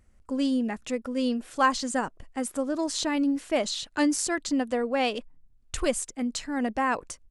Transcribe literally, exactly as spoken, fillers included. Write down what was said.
Gleam after gleam flashes up as the little shining fish, uncertain of their way, twist and turn about.